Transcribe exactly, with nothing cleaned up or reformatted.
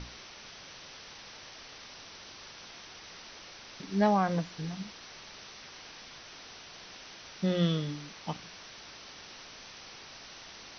Ne var mesela? Hımm. Ah.